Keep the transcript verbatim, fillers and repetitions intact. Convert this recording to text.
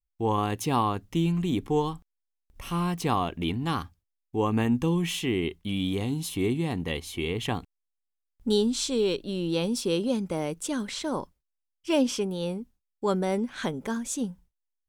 我叫丁立波，他叫林娜，我们都是语言学院的学生。您是语言学院的教授，认识您，我们很高兴。